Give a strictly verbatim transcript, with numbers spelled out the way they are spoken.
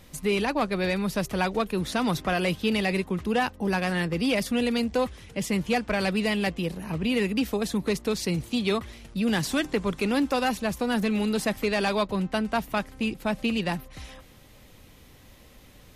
Desde el agua que bebemos hasta el agua que usamos para la higiene, la agricultura o la ganadería. Es un elemento esencial para la vida en la tierra. Abrir el grifo es un gesto sencillo y una suerte, porque no en todas las zonas del mundo se accede al agua con tanta facilidad.